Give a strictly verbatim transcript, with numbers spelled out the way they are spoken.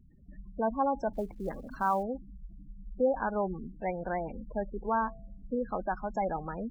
แล้วถ้าเราจะไปเถียงเขาด้วยอารมณ์แรงๆเธอคิดว่าพี่เขาจะเข้าใจเราไหม